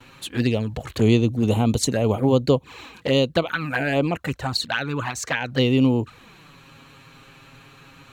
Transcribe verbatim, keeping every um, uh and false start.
Sacuudiga ama boqortooyada guud ahaanba sida ay wax u wado ee dabcan markay taas dhacday waxa iska cadeeyay inuu